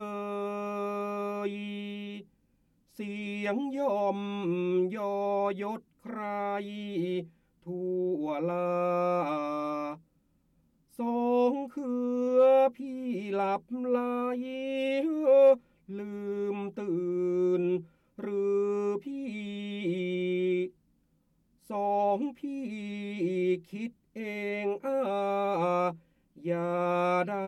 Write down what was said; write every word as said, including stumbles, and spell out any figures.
ยเสียงย่อมยอยศใครทั่วลาสองคือพี่หลับไหลลืมตื่นหรือพี่สองพี่คิดเองอ่าอย่าได้